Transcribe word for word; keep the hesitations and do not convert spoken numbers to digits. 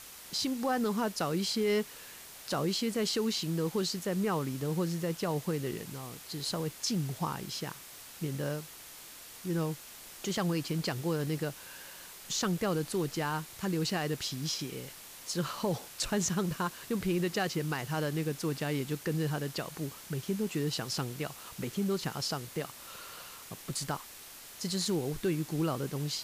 心不安的话，找一些找一些在修行的，或是在庙里的，或是在教会的人哦，就稍微净化一下，免得 you know 就像我以前讲过的那个上吊的作家，他留下来的皮鞋之后穿上他用便宜的价钱买他的那个作家，也就跟着他的脚步，每天都觉得想上吊，每天都想要上吊，不知道，这就是我对于古老的东西